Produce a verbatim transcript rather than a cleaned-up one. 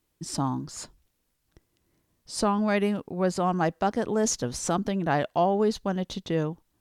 songs. Songwriting was on my bucket list of something that I always wanted to do,